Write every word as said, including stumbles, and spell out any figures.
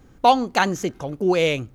ป้องกันสิทธิ์ของกูเอง